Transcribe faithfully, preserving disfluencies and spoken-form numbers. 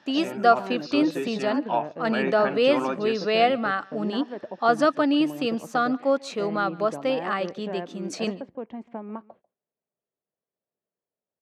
तीस the fifteenth season अनि the ways we वेयरमा उनी अझ पनि सिम्पसनको छेउमा बस्दै आएकी देखिन्छिन्।